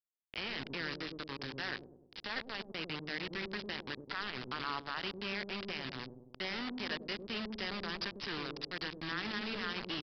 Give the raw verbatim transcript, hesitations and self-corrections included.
And irresistible dessert. Start by saving thirty-three percent with Prime on all body care and dental. Then get a fifteen stem bunch of tulips for just nine ninety-nine each.